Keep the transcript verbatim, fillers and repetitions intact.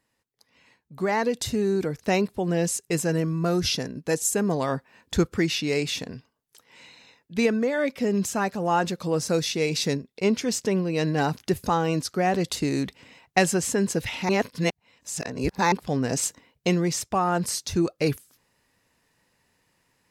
Gratitude or thankfulness is an emotion that's similar to appreciation. The American Psychological Association, interestingly enough, defines gratitude as a sense of happiness and thankfulness in response to a